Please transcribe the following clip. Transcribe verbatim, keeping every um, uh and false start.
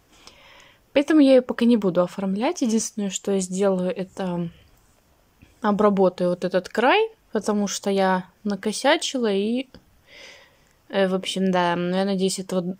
Поэтому я ее пока не буду оформлять. Единственное, что я сделаю, это обработаю вот этот край, потому что я накосячила и... В общем, да, я надеюсь, этого